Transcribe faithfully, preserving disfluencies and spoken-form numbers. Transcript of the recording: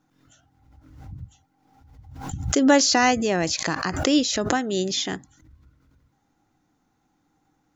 Ты большая девочка а ты еще поменьше